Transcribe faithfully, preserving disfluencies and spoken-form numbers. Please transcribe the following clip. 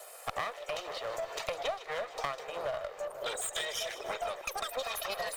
I'm Angel, and your girl, Auntie Love. The station with the